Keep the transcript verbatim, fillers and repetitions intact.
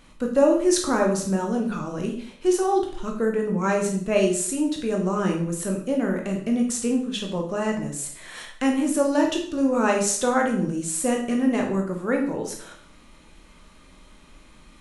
But though his cry was melancholy, his old puckered and wizened face seemed to be aligned with some inner and inextinguishable gladness, and his electric blue eyes startlingly set in a network of wrinkles